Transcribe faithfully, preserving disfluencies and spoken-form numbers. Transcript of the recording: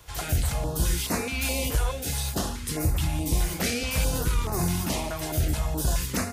That's all that she knows. Taking me home.